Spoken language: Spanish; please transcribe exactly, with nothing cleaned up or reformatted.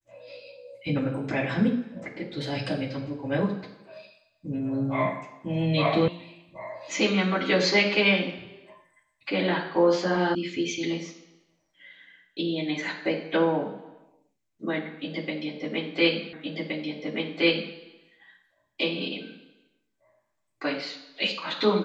y no me compraras a mí, porque tú sabes que a mí tampoco me gusta. Ni tú. Sí, mi amor, yo sé que, que las cosas difíciles y en ese aspecto, bueno, independientemente, independientemente, eh, pues es costumbre.